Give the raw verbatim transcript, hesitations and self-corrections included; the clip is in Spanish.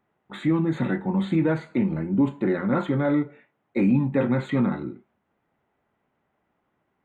Acciones reconocidas en la industria nacional e internacional.